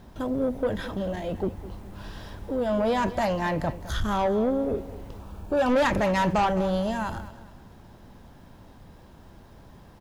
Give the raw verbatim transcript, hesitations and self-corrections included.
แล้วกูควรทำไงกูกูยังไม่อยากแต่งงานกับเขากูยังไม่อยากแต่งงานตอนนี้อ่ะ